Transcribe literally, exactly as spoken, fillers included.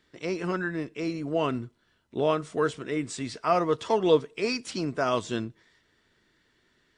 eight hundred eighty-one law enforcement agencies out of a total of eighteen thousand